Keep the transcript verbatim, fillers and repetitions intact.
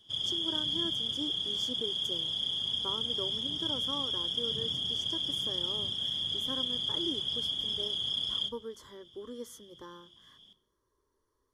친구랑 헤어진 지 이십 일째. 마음이 너무 힘들어서 라디오를 듣기 시작했어요. 이 사람을 빨리 잊고 싶은데 방법을 잘 모르겠습니다.